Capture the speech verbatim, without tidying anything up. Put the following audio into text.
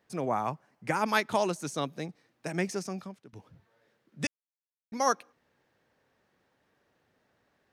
in a while, God might call us to something that makes us uncomfortable. This Mark